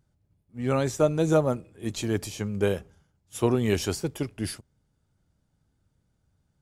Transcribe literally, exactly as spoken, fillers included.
Yunanistan ne zaman iç iletişimde sorun yaşasa Türk düşmanı